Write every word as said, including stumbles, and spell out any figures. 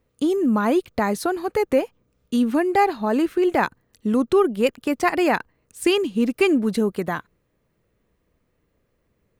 ᱤᱧ mic Tyson ᱦᱚᱛᱮᱛᱮ Evander ᱦᱚᱞᱤᱯᱷᱤᱞᱰᱼᱟᱜ ᱞᱩᱛᱩᱨ ᱜᱮᱫ ᱠᱮᱪᱟᱜ ᱨᱮᱭᱟᱜ ᱥᱤᱱ ᱦᱤᱨᱠᱟᱹᱧ ᱵᱩᱡᱷᱟᱹᱣ ᱠᱮᱫᱟ ᱾